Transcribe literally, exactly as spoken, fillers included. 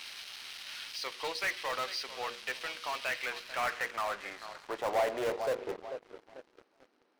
So Cosec products support different contactless card technologies which are widely accepted.